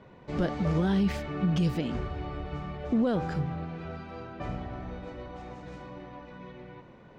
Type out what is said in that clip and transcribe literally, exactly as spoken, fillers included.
but life-giving. Welcome